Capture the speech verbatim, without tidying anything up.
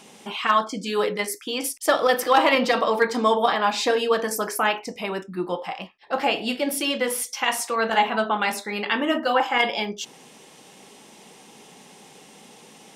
how to do this piece. So let's go ahead and jump over to mobile and I'll show you what this looks like to pay with Google Pay. Okay, you can see this test store that I have up on my screen. I'm gonna go ahead and